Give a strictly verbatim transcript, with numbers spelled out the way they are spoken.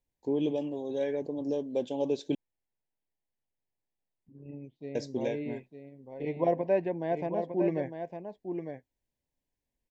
School बंद हो जाएगा तो मतलब बच्चों का तो स्कूल, हम्म, सेम स्कूल लाइफ भाई। में। सेम भाई। एक बार पता है जब मैं था एक ना बार पता स्कूल है जब में, मैं था ना स्कूल में